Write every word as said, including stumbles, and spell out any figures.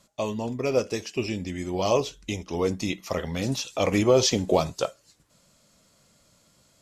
El nombre de textos individuals, incloent-hi fragments, arriba a cinquanta.